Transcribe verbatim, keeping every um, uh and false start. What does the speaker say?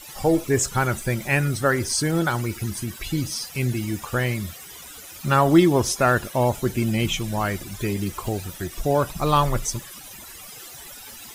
hope this kind of thing ends very soon and we can see peace in the Ukraine. Now we will start off with the nationwide daily COVID report along with some